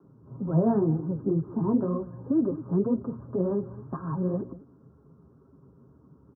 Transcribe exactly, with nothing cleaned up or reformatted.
Wearing his new sandals, he descended the stairs silent.